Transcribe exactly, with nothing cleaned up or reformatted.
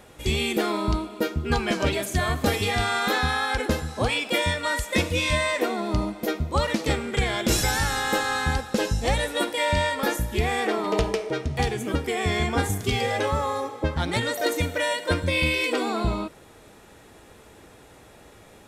Tino, no me vayas a fallar, hoy que más te quiero, porque en realidad eres lo que más quiero, eres lo que más quiero, anhelo estar siempre contigo.